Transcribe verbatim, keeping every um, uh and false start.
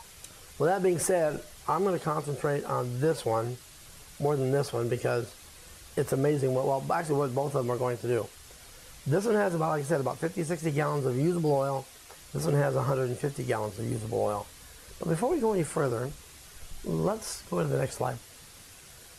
With that being said, I'm going to concentrate on this one more than this one because it's amazing what, well, actually what both of them are going to do. This one has about, like I said, about fifty, sixty gallons of usable oil. This one has one hundred fifty gallons of usable oil. But before we go any further, let's go to the next slide.